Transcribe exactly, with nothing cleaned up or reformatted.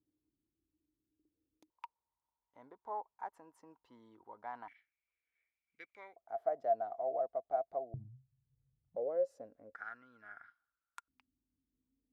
Mbepɔw atsentsen pii wɔ Ghana. Bepɔw Afagyan a ɔware papaapa wɔ mu. Ɔware sen nkaa no nyinaa.